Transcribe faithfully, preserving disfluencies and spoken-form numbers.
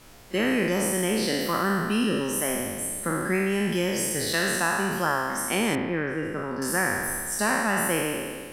They're your destination for unbeatable savings. From premium gifts to show-stopping flowers and irresistible desserts, start by saving